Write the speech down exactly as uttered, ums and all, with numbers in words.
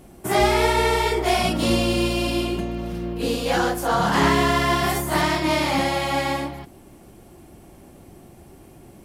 زندگی بیا تا